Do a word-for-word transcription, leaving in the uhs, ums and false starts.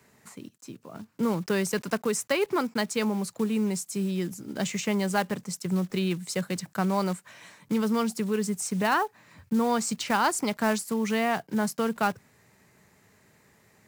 типа. Ну, то есть это такой стейтмент на тему маскулинности и ощущения запертости внутри всех этих канонов, невозможности выразить себя, но сейчас, мне кажется, уже настолько от...